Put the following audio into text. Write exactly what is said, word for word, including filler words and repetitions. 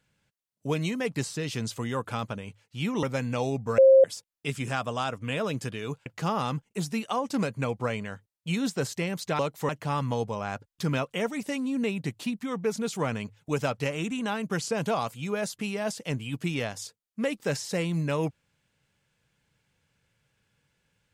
When you make decisions for your company, you live in no-brainers. If you have a lot of mailing to do, .com is the ultimate no-brainer. Use the Stamps dot com for .com mobile app to mail everything you need to keep your business running with up to eighty-nine percent off U S P S and U P S. Make the same no